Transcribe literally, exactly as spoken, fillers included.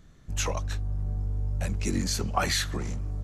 truck and getting some ice cream.